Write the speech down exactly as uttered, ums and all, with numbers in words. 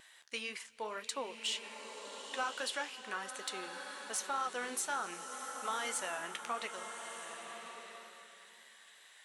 The youth bore a torch. Glaucus recognized the two as father and son, miser and prodigal.